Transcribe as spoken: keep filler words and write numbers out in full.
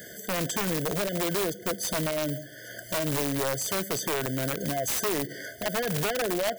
fine-tune you, but what I'm going to do is put some on on the uh, surface here in a minute, and I'll see. I've had better luck